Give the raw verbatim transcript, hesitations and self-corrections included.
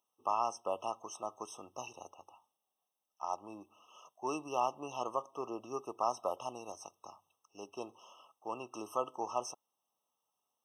پاس بیٹھا کچھ نہ کچھ سنتا ہی رہتا تھا۔ آدمی کوئی بھی آدمی ہر وقت تو ریڈیو کے پاس بیٹھا نہیں رہ سکتا، لیکن کونی کلیفرڈ کو ہر